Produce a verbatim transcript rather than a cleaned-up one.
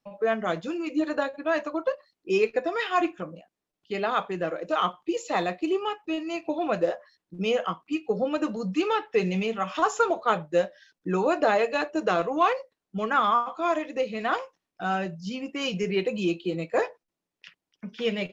දෙමව්පියන් රජුන් විදිහට දකිනවා. එතකොට ඒක තමයි හරි ක්‍රමය කියලා අපේ දරුවා. එතකොට අපි සැලකිලිමත් වෙන්නේ කොහොමද? මේ අපි කොහොමද බුද්ධිමත් වෙන්නේ? මේ රහස මොකද්ද? ලොව දයගත් දරුවන් මොන ආකාරයකද එහෙනම් ජීවිතේ ඉදිරියට ගියේ කියන එක කියන එක